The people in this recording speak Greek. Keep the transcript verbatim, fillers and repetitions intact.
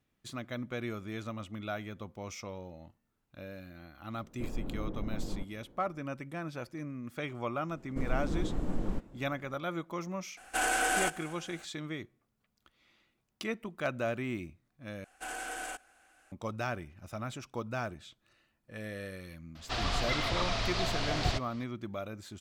να κάνει περιοδίες, να μας μιλάει για το πόσο ε, αναπτύχθηκε ο τομέας της υγείας. Πάρτε να την κάνεις αυτήν fake βολά, να τη μοιράζεις για να καταλάβει ο κόσμος τι ακριβώς έχει συμβεί. Και του Κανταρί, ε, Κοντάρη, Αθανάσιος Κοντάρης, ε, στην Σέριφο, και της Ελένης Ιωαννίδου την παρέτηση